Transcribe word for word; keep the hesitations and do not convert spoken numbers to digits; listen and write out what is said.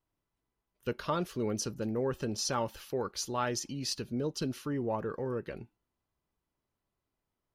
The confluence of the North and South Forks lies east of Milton-Freewater, Oregon.